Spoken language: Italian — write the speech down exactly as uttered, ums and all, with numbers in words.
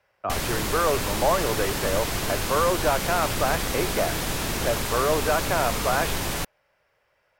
During Burrow's Memorial Day sale at burrow dot com slash A C A S. That's burrow dot com slash